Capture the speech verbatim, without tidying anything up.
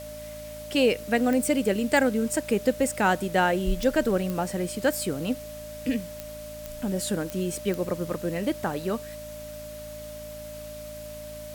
che vengono inseriti all'interno di un sacchetto e pescati dai giocatori in base alle situazioni. Adesso non ti spiego proprio proprio nel dettaglio.